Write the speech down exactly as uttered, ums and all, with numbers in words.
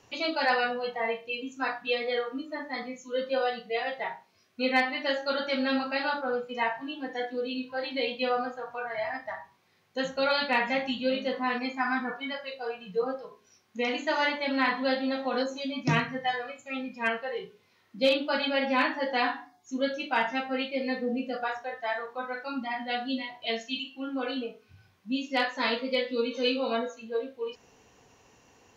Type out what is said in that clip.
Station કરાવવાનું હોય તારીખ ત્રેવીસ માર્ચ બે હજાર ઓગણીસ ના સાંજે સુરત જવા નીકળ્યા હતા ને રાત્રે તસ્કરો તેમના મકાનમાં પ્રવેશી લાખોની મત્તા ચોરી કરી લઈ જવામાં સફળ રહ્યા હતા. તસ્કરોએ ગાદલા, તિજોરી તથા અન્ય સામાન રફેદફે કરી દીધો હતો. વહેલી સવારે તેમના આજુબાજુના પડોશીઓને જાણ થતા રમેશભાઈને જાણ કરેલ. જૈન પરિવાર જાણ થતા સુરતથી પાછા ફરી તેમના ઘરની તપાસ કરતા રોકડ રકમ, દાન, દાગીના, એલસીડી કુલ મળીને વીસ લાખ સાહીઠ હજાર ચોરી થઈ હોવાનું સિહોરી પોલીસ